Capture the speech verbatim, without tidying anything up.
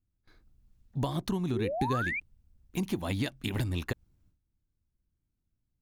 ബാത്റൂമിൽ ഒരു എട്ടുകാലി. എനിക്ക് വയ്യ ഇവിടെ നിൽക്കാൻ.